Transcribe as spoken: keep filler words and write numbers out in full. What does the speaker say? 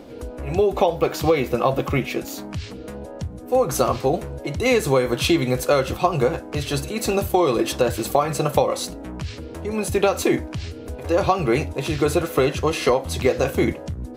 in more complex ways than other creatures. For example, a deer's way of achieving its urge of hunger is just eating the foliage that it finds in a forest. Humans do that too. If they're hungry, they should go to the fridge or shop to get their food.